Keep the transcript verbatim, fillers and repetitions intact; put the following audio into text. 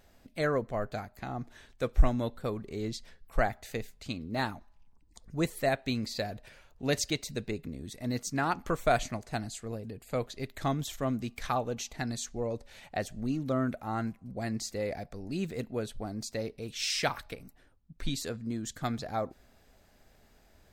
AeroPart dot com. The promo code is cracked fifteen. Now, with that being said, let's get to the big news, and it's not professional tennis related, folks. It comes from the college tennis world, as we learned on Wednesday. I believe it was Wednesday. A shocking piece of news comes out.